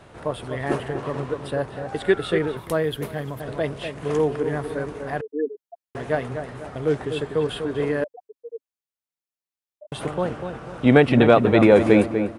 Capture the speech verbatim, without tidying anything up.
possibly a hamstring problem, but uh, it's good to see that the players we came off the bench were all good enough to um, had a game. And Lucas, of course, with the uh, what's the point? You mentioned about the video feed.